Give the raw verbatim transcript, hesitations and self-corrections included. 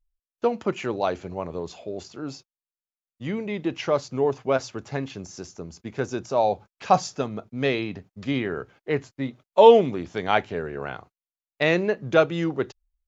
Don't put your life in one of those holsters. You need to trust Northwest Retention Systems because it's all custom-made gear. It's the only thing I carry around. N W Retention.